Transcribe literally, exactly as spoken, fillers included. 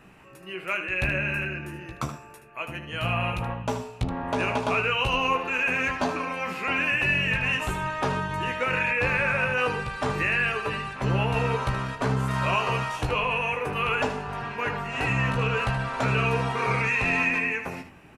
Не жалели огня, вертолеты кружились, и горел белый дом. Стал он черной могилой для укрытия.